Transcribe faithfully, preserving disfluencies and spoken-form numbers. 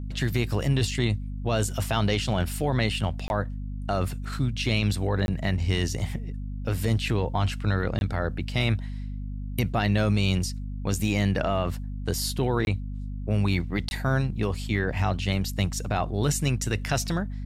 electric vehicle industry was a foundational and formational part of who James Warden and his eventual entrepreneurial empire became. It by no means was the end of the story. When we return, you'll hear how James thinks about listening to the customer